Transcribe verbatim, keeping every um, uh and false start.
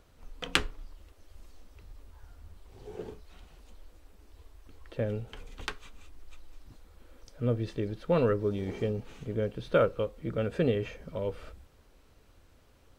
ten, and obviously if it's one revolution, you're going to start, or you're going to finish off